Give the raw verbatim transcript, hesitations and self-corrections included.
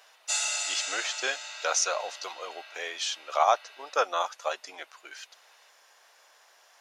Ich möchte, dass er auf dem Europäischen Rat und danach drei Dinge prüft.